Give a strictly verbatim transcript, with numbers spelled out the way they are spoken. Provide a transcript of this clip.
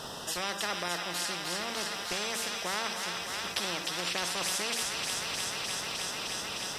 Você vai acabar com segunda, terça, quarta e quinta. Deixar só sexta.